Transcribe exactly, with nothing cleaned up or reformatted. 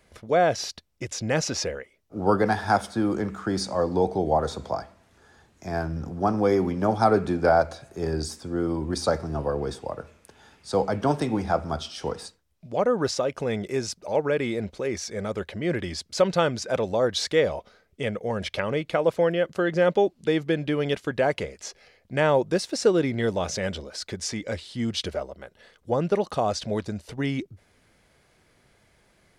West, it's necessary. We're going to have to increase our local water supply. And one way we know how to do that is through recycling of our wastewater. So I don't think we have much choice. Water recycling is already in place in other communities, sometimes at a large scale. In Orange County, California, for example, they've been doing it for decades. Now, this facility near Los Angeles could see a huge development, one that'll cost more than three